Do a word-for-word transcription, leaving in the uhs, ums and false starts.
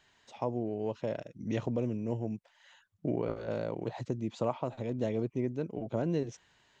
صحابه واخ- بياخد باله منهم و- والحتت دي بصراحة الحاجات دي عجبتني جدا. وكمان